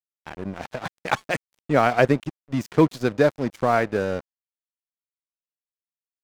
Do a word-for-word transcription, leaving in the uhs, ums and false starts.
And I, I, you know, I think these coaches have definitely tried to